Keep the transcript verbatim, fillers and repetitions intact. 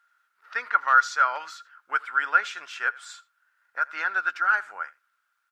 think of ourselves with relationships at the end of the driveway.